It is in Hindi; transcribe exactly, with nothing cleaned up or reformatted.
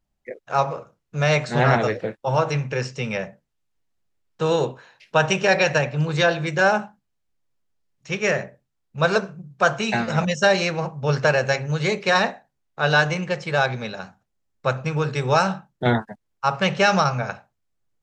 अब मैं एक हाँ हाँ सुनाता हूँ, बिल्कुल। बहुत इंटरेस्टिंग है। तो पति क्या कहता है कि मुझे अलविदा, ठीक है। मतलब पति हाँ हाँ हमेशा ये वो बोलता रहता है कि मुझे क्या है, अलादीन का चिराग मिला। पत्नी बोलती वाह, हाँ आपने क्या मांगा।